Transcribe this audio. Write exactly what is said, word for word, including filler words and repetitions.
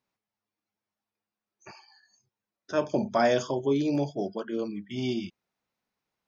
ถ้าผมไปเขาก็ยิ่งโมโหกว่าเดิมอีกพี่